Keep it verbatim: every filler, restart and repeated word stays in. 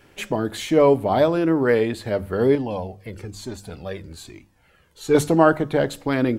Benchmarks show violin arrays have very low and consistent latency. System architects planning